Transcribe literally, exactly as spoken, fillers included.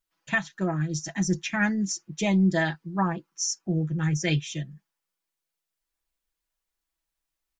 categorized as a transgender rights organization.